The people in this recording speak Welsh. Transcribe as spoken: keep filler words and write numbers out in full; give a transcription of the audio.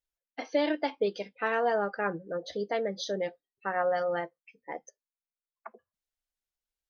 Y ffurf debyg i'r paralelogram mewn tri dimensiwn yw'r parallelepiped.